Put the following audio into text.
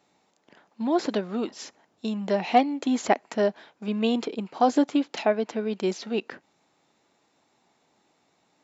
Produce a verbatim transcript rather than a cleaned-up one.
Most of the routes in the handy sector remained in positive territory this week.